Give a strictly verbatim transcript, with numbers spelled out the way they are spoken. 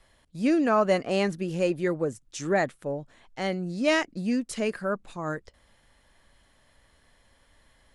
You know that Anne's behavior was dreadful, and yet you take her part.